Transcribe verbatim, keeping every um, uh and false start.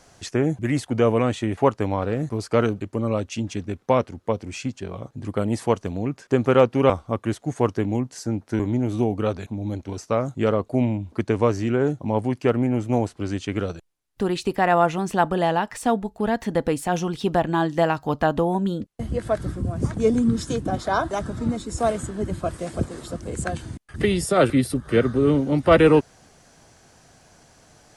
Riscul de avalanșă e foarte mare, pe o scară de până la cinci, de patru, patru și ceva, pentru că a nins foarte mult. Temperatura a crescut foarte mult, sunt minus două grade în momentul ăsta, iar acum câteva zile am avut chiar minus nouăsprezece grade. Turiștii care au ajuns la Bâlealac s-au bucurat de peisajul hibernal de la Cota două mii. E foarte frumos, e liniștit așa, dacă prinde și soare se vede foarte, foarte mișto peisajul. Peisajul e superb, îmi pare rău.